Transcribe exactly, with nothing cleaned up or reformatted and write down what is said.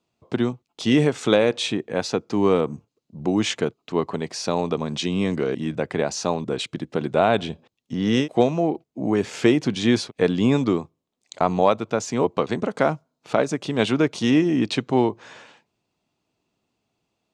Próprio, que reflete essa tua busca, tua conexão da mandinga e da criação da espiritualidade, e como o efeito disso é lindo, a moda tá assim: "Opa, vem pra cá, faz aqui, me ajuda aqui", e tipo